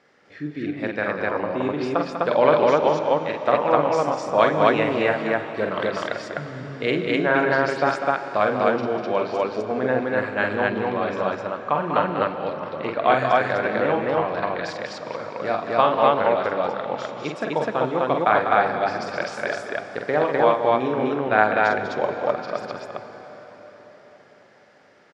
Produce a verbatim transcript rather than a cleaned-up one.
hyvin heteronormatiivista ja oletus on, että on olemassa vain miehiä ja naisia. Ei binäärisestä tai muunpuolisesta puhuminen nähdään jonkinlaisena kannanottona, eikä aiheesta käydä neutraalia keskustelua. Ja tämä on alperilaisuus. Itse kohtaan joka päivä stressiä ja pelkoa minun vääryyden suolipuolisesta.